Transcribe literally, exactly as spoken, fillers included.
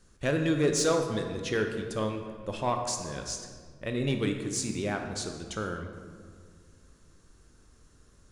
Chattanooga itself meant in the Cherokee tongue the hawk's nest, and anybody could see the aptness of the term.